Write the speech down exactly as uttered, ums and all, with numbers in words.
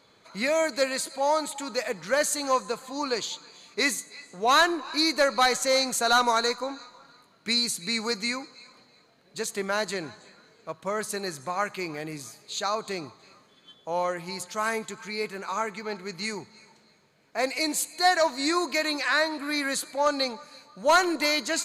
Here the response to the addressing of the foolish is one, either by saying Salamu Alaikum, peace be with you. Just imagine a person is barking and he's shouting, or he's trying to create an argument with you. And instead of you getting angry, responding, one day just